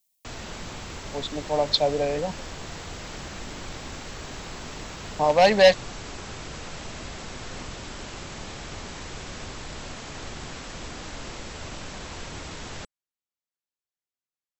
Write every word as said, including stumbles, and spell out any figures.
उसमें थोड़ा अच्छा भी रहेगा। हाँ भाई बैठ।